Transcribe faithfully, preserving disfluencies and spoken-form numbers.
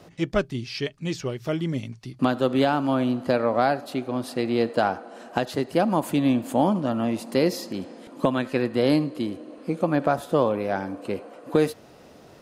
e patisce nei suoi fallimenti. Ma dobbiamo interrogarci con serietà. Accettiamo fino in fondo noi stessi, come credenti e come pastori anche, questo